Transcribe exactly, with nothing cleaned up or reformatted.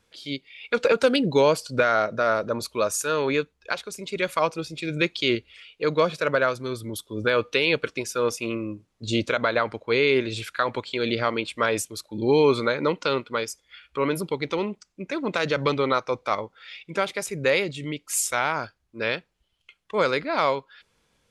que eu, eu também gosto da, da, da musculação e eu acho que eu sentiria falta no sentido de que eu gosto de trabalhar os meus músculos, né? Eu tenho a pretensão, assim, de trabalhar um pouco eles, de ficar um pouquinho ali realmente mais musculoso, né? Não tanto, mas pelo menos um pouco. Então eu não, não tenho vontade de abandonar total. Então eu acho que essa ideia de mixar, né? Pô, é legal.